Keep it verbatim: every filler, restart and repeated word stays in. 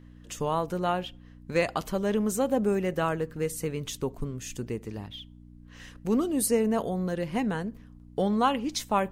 Çoğaldılar ve atalarımıza da böyle darlık ve sevinç dokunmuştu dediler. Bunun üzerine onları hemen onlar hiç fark